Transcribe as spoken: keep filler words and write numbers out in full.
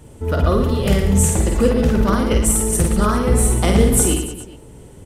For O E Ms, equipment providers, suppliers, M N C.